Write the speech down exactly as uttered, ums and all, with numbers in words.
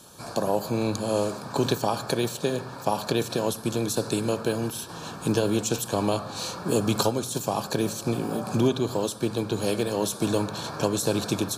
brauchen äh, gute Fachkräfte. Fachkräfteausbildung ist ein Thema bei uns in der Wirtschaftskammer. Äh, wie komme ich zu Fachkräften? Nur durch Ausbildung, durch eigene Ausbildung, glaube ich, ist der richtige Zug.